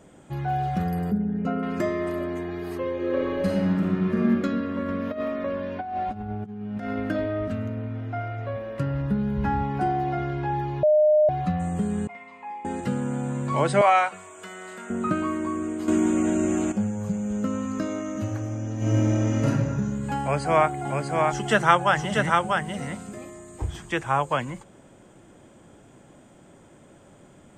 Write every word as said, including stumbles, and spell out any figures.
어서 와. 어서 와. 어서 와. 숙제 다 하고 왔니? 숙제 다 하고 왔니? 숙제 다 하고 왔니?